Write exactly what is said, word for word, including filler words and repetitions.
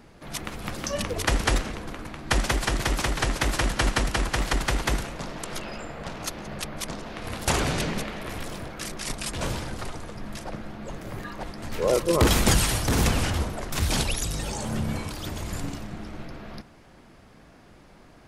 What? Come on.